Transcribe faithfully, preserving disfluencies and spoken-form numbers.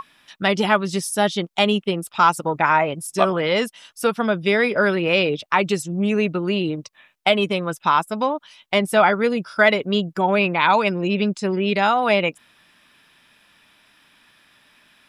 My dad was just such an anything's possible guy and still is. So from a very early age, I just really believed anything was possible. And so I really credit me going out and leaving Toledo and